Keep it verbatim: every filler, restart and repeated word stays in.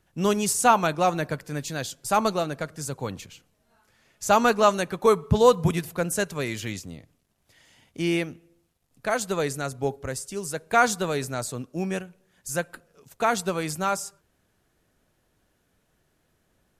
Но не самое главное, как ты начинаешь. Самое главное, как ты закончишь. Самое главное, какой плод будет в конце твоей жизни. И каждого из нас Бог простил, за каждого из нас Он умер, за, в каждого из нас